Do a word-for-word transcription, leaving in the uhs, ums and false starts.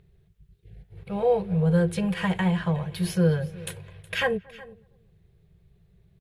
哦，我的静态爱好啊，就是看看